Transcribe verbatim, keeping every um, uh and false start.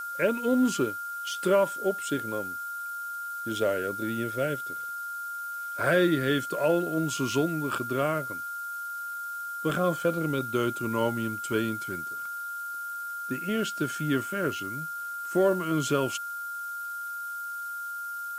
en onze straf op zich nam. Jesaja drieënvijftig. Hij heeft al onze zonden gedragen. We gaan verder met Deuteronomium tweeëntwintig. De eerste vier versen vormen een zelfs